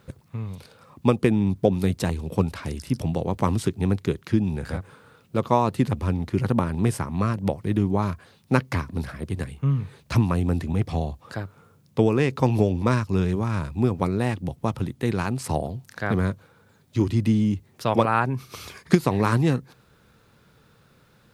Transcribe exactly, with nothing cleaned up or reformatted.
มันเป็นปมในใจของคนไทยที่ผมบอกว่าความรู้สึกนี้มันเกิดขึ้นนะครับแล้วก็ที่สำคัญคือรัฐบาลไม่สามารถบอกได้ด้วยว่าหน้ากากมันหายไปไหนทำไมมันถึงไม่พอตัวเลขก็งงมากเลยว่าเมื่อวันแรกบอกว่าผลิตได้ล้านสองใช่ไหมอยู่ดีๆสองล้านคือสองล้านเนี่ย